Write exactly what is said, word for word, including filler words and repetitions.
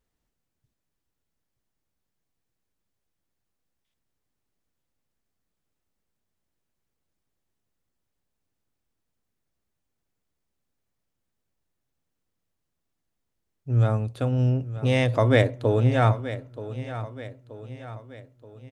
Vâng, trông nghe có vẻ tốn nhờ.